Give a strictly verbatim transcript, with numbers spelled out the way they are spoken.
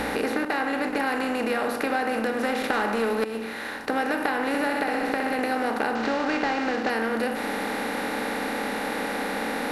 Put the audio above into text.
इसमें फैमिली पे ध्यान ही नहीं दिया, उसके बाद एकदम से शादी हो गई। तो मतलब फैमिली के साथ टाइम स्पेंड करने का मौका, अब जो भी टाइम मिलता है ना मुझे